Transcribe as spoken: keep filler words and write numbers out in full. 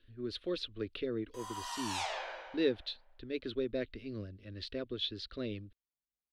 who was forcibly carried over the sea, lived to make his way back to England and establish his claim